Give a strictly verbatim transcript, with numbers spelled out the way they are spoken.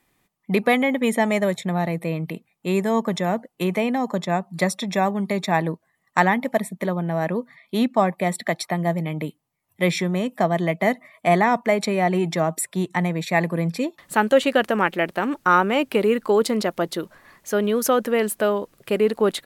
Dependent visa మీద వచ్చిన వారైతే ఏంటి, ఏదో ఒక జాబ్, ఏదైనా ఒక జాబ్, జస్ట్ జాబ్ ఉంటే చాలు. అలాంటి పరిస్థితిలో ఉన్నవారు ఈ పాడ్కాస్ట్ ఖచ్చితంగా వినండి. రెజ్యూమే, కవర్ లెటర్ ఎలా అప్లై చేయాలి జాబ్స్కి అనే విషయాల గురించి సంతోషి గారితో మాట్లాడతాం. ఆమె కెరీర్ కోచ్ అని చెప్పొచ్చు. So new south వేల్స్తో career coach